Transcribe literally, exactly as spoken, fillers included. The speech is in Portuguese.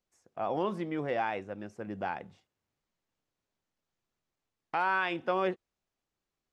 a onze mil reais a mensalidade. Ah, então